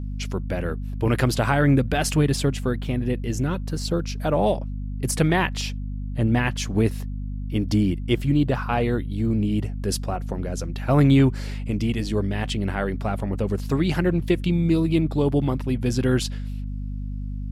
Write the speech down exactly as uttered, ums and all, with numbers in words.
for better. But when it comes to hiring, the best way to search for a candidate is not to search at all. It's to match, and match with Indeed. If you need to hire, you need this platform, guys. I'm telling you, Indeed is your matching and hiring platform with over three hundred fifty million global monthly visitors.